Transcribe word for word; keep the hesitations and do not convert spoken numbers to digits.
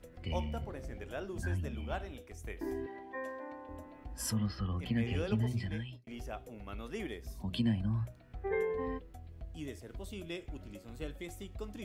Opta por encender las luces del lugar en el que estés. En medio de lo posible, utiliza un manos libres. Y de ser posible, utiliza un selfie stick con